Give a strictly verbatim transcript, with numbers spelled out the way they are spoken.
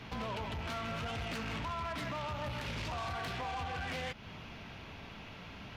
No, I'm just a party boy, party boy, yeah.